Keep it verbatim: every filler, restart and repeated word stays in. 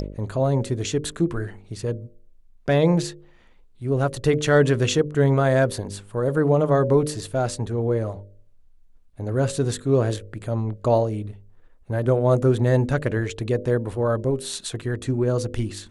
and calling to the ship's cooper, he said, "Bangs, you will have to take charge of the ship during my absence, for every one of our boats is fastened to a whale. And the rest of the school has become gullied, and I don't want those Nantucketers to get there before our boats secure two whales apiece."